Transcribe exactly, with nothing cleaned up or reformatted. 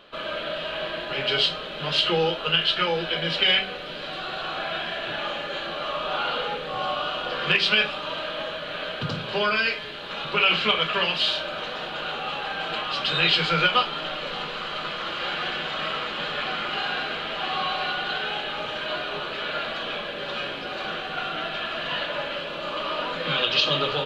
Rangers must score the next goal in this game. Naismith, Borne, Willow flung across. It's tenacious as ever. I just wonder what